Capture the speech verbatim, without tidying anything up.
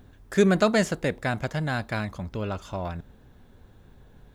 คือมันต้องเป็นสเต็ปการพัฒนาการของตัวละคร